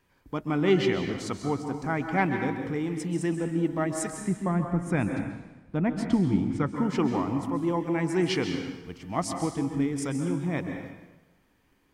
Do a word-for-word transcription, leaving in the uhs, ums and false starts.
But Malaysia, which supports the Thai candidate, claims he's in the lead by sixty-five percent. The next two weeks are crucial ones for the organization, which must put in place a new head.